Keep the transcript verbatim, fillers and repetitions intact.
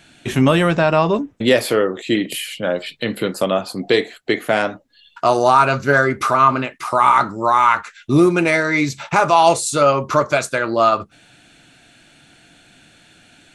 You familiar with that album? Yes, sir. Huge you know, influence on us. I'm big, big fan. A lot of very prominent prog rock luminaries have also professed their love